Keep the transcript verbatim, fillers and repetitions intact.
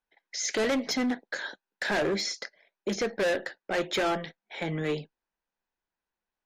Skeleton Coast is a book by John Henry.